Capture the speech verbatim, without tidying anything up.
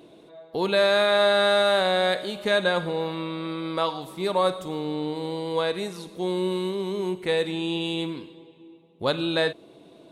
أولئك لهم مغفرة ورزق كريم. والذين